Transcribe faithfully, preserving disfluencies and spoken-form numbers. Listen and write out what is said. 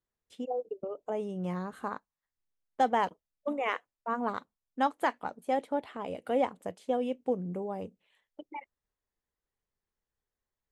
เที่ยวเยอะอะไรอย่างเงี้ยค่ะแต่แบบช่วงเนี้ยบ้างละนอกจากแบบเที่ยวทั่วไทยอ่ะก็อยากจะเที่ยวญี่ปุ่นด้วย